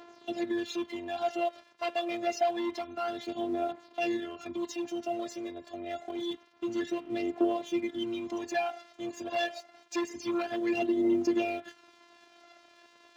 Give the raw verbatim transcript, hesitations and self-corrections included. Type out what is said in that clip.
在越是听着他说，他当年在夏威夷长大的时候呢，他也有很多清楚中国青年的童年回忆，并且说美国是一个移民国家，因此他这次机会还为他的移民这个